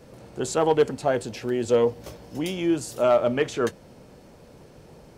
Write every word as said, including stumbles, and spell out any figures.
There's several different types of chorizo. We use uh, a mixture of